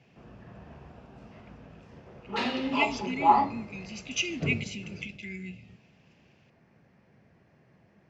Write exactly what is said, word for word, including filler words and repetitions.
Застучи в двигатель двухлитровый.